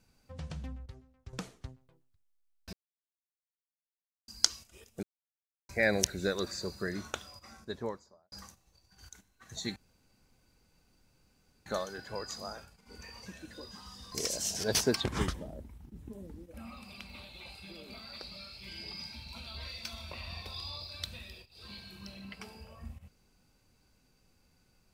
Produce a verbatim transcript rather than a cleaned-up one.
Candle because that looks so pretty. The torch slide. I should call it a torch slide. Yeah, that's such a pretty slide.